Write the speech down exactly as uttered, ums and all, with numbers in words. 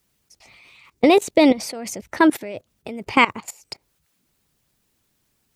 and it's been a source of comfort in the past.